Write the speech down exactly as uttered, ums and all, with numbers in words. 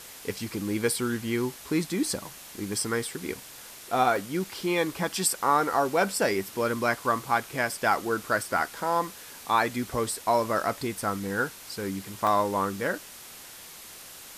If you can leave us a review, please do so. Leave us a nice review. Uh, you can catch us on our website. It's blood and black rum podcast dot wordpress dot com. I do post all of our updates on there, so you can follow along there.